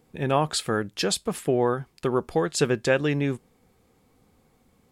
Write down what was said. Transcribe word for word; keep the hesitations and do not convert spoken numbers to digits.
in Oxford just before the reports of a deadly new